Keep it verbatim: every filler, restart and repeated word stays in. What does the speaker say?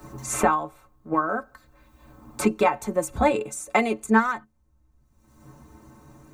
self-work to get to this place. And it's not